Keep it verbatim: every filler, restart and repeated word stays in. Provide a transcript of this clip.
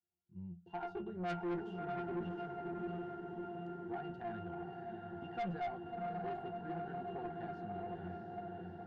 Mm, Possibly my favorite starter, Ryan Tannehill. He comes out, goes for three hundred twelve passing yards.